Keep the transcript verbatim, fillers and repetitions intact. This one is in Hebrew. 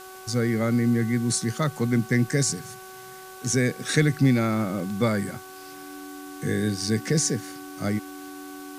אז האיראנים יגידו, סליחה, קודם תן כסף. זה חלק מן הבעיה. זה כסף.